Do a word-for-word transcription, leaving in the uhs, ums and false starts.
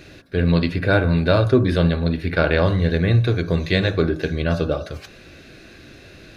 Per modificare un dato bisogna modificare ogni elemento che contiene quel determinato dato.